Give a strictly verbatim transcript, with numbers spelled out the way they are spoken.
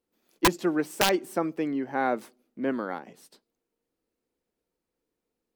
is to recite something you have memorized.